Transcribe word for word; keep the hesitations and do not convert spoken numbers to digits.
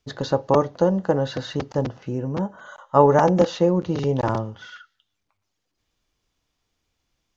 que s'aporten que necessiten firma hauran de ser originals.